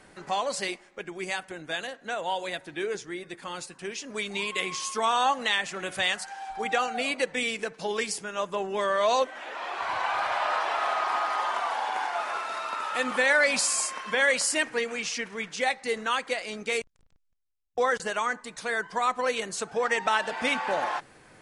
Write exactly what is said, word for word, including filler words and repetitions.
policy, but do we have to invent it? No, all we have to do is read the Constitution. We need a strong national defense. We don't need to be the policeman of the world. And very, very simply, we should reject and not get engaged in wars that aren't declared properly and supported by the people.